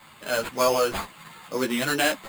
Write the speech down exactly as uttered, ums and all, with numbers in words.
as well as over the internet.